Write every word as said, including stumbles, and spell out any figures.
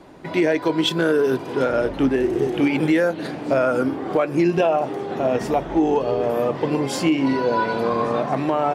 High Commissioner uh, to the to India, uh, Puan Hilda uh, selaku uh, pengerusi uh, A M A